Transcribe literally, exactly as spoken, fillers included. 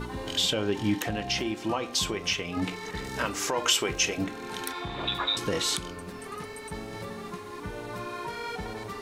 so that you can achieve light switching and frog switching. This.